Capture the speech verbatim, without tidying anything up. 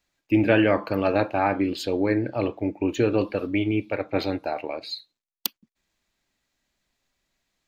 Tindrà lloc en la data hàbil següent a la conclusió del termini per a presentar-les.